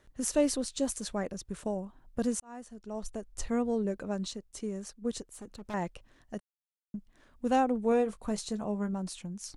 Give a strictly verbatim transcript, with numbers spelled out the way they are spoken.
His face was just as white as before, but his eyes had lost that terrible look of unshed tears which had set her back, without a word of question or remonstrance.